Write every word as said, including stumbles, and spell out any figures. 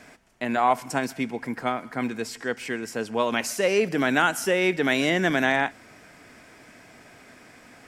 And oftentimes people can come, come to this scripture that says, well, am I saved? Am I not saved? Am I in? Am I not?